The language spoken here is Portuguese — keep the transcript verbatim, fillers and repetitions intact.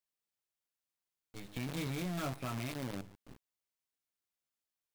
E quem diria, o Flamengo